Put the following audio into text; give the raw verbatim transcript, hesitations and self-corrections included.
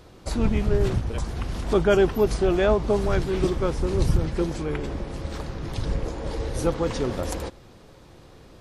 Măsurile pe care pot să le iau tocmai pentru ca să nu se întâmple zăpăcel de asta.